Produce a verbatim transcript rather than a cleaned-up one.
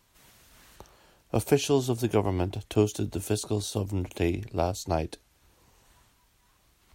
Officials of the government toasted the fiscal sovereignty last night.